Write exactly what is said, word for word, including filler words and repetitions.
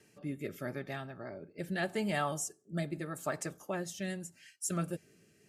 you get further down the road. If nothing else, maybe the reflective questions, some of the